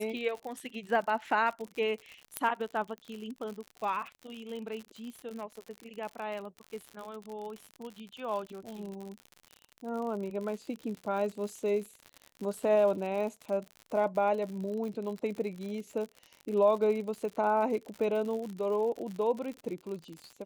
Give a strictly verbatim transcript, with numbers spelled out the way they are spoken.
que eu consegui desabafar, porque, sabe, eu tava aqui limpando o quarto e lembrei disso. Eu, nossa, eu tenho que ligar pra ela, porque senão eu vou explodir de ódio aqui. Hum. Não, amiga, mas fique em paz. Vocês, você é honesta, trabalha muito, não tem preguiça, e logo aí você tá recuperando o, do, o dobro e triplo disso. Você